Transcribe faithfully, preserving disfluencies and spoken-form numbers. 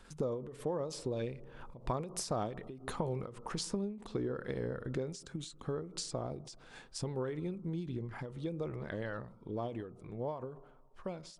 as though before us lay, upon its side, a cone of crystalline clear air, against whose curved sides some radiant medium heavier than air, lighter than water, pressed.